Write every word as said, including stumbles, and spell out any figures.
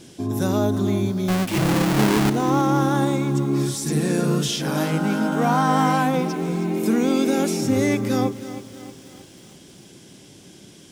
The gleaming candlelight, still shining bright through the sycamore.